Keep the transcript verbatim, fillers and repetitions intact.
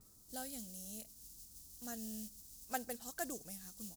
แล้วอย่างนี้มันมันเป็นเพราะกระดูกไหมคะคุณหมอ